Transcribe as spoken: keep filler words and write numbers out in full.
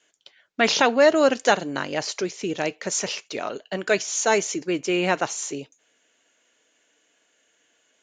Mae llawer o'r darnau a strwythurau cysylltiol yn goesau sydd wedi'u haddasu.